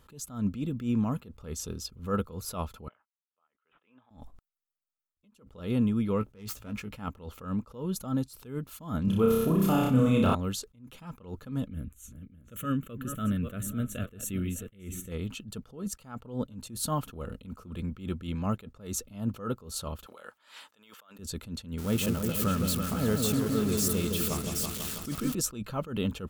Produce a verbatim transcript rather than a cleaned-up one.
focused on B two B marketplaces, vertical software. By Christine Hall. Interplay, a New York-based venture capital firm, closed on its third fund with forty-five million dollars in capital commitments. The firm, focused on investments at the Series A stage, deploys capital into software, including B two B marketplace and vertical software. The new fund is a continuation of the firm's prior two early-stage funds. We previously covered Interplay